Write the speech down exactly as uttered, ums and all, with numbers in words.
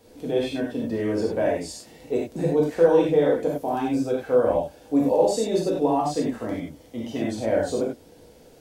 conditioner can do as a base. It, with curly hair, it defines the curl. We've also used the glossing cream in Kim's hair. So the